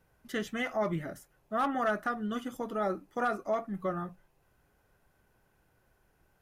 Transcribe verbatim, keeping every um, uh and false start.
چشمه آبی هست و من مرتب نوک خود را پر از آب می کنم